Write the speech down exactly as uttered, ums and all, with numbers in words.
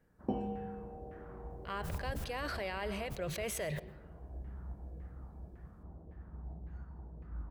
आपका क्या ख्याल है प्रोफेसर?